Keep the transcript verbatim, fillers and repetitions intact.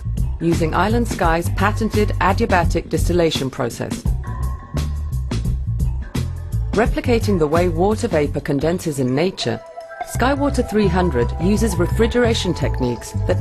using Island Sky's patented adiabatic distillation process. Replicating the way water vapor condenses in nature, SkyWater three hundred uses refrigeration techniques that